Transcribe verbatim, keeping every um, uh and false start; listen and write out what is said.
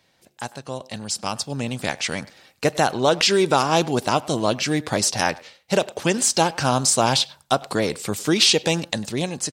ethical, and responsible manufacturing. Get that luxury vibe without the luxury price tag. Hit up quince.com slash upgrade for free shipping and three sixty